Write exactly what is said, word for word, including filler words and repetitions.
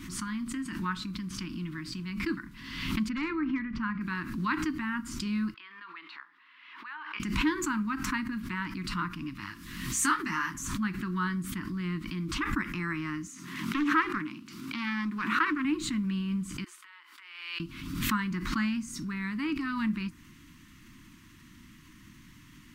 Sciences at Washington State University, Vancouver. And today we're here to talk about what do bats do in the winter. Well, it depends on what type of bat you're talking about. Some bats, like the ones that live in temperate areas, they hibernate. And what hibernation means is that they find a place where they go and basically